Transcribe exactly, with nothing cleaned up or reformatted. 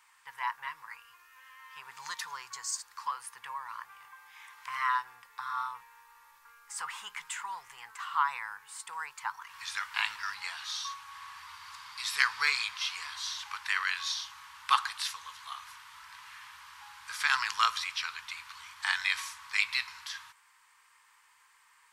of that memory. He would literally just close the door on you. And uh, so he controlled the entire storytelling. Is there anger? Yes. Is there rage? Yes. But there is buckets full of love. The family loves each other deeply, and if they didn't,